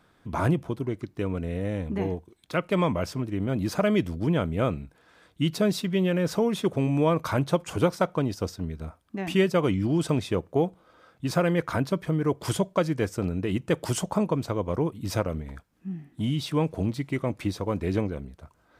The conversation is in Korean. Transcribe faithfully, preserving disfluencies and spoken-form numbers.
많이 보도를 했기 때문에 네. 뭐 짧게만 말씀을 드리면 이 사람이 누구냐면 이천십이 년에 서울시 공무원 간첩 조작 사건이 있었습니다. 네. 피해자가 유우성 씨였고 이 사람이 간첩 혐의로 구속까지 됐었는데 이때 구속한 검사가 바로 이 사람이에요. 음. 이시원 공직기강 비서관 내정자입니다.